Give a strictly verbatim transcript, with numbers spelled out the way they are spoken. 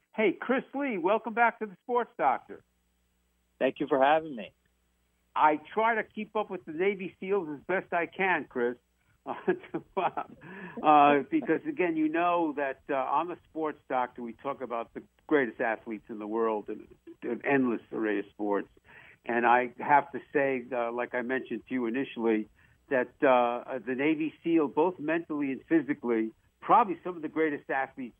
Hey, Chris Lee, welcome back to the Sports Doctor. Thank you for having me. I try to keep up with the Navy SEALs as best I can, Chris, uh, uh, because, again, you know that uh, on the Sports Doctor we talk about the greatest athletes in the world and an endless array of sports. And I have to say, uh, like I mentioned to you initially, that uh, the Navy SEAL, both mentally and physically, probably some of the greatest athletes